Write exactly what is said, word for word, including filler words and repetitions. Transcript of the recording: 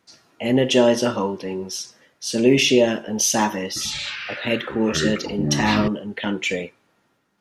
Energizer Holdings, Solutia and Savvis are headquartered in Town and Country.